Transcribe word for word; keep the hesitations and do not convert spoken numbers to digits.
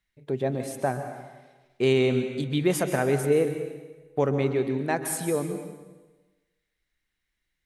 ya no está, eh, y vives a través de él por medio de una acción